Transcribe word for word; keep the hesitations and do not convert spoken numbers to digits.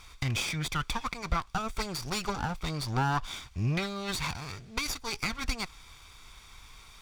and Schuster, talking about all things legal, all things law, news, basically everything